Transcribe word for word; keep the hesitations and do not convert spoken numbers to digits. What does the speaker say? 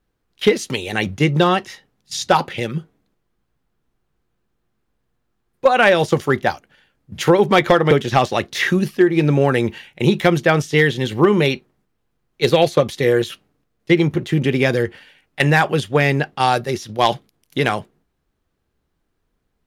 kissed me, and I did not stop him. But I also freaked out. Drove my car to my coach's house at like two thirty in the morning, and he comes downstairs, and his roommate is also upstairs. Didn't even put two and two together. And that was when uh, they said, well, you know,